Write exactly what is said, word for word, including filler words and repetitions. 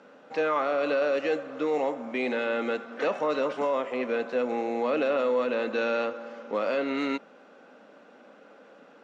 تعالى جد ربنا ما اتخذ صاحبة ولا ولدا وأن